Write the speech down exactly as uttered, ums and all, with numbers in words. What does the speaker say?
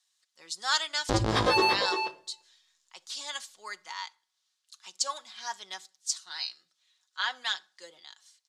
There's not enough to go around. I can't afford that. I don't have enough time. I'm not good enough.